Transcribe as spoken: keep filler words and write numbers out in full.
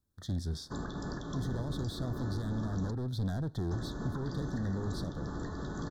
Jesus. We should also self-examine our motives and attitudes before taking the Lord's Supper.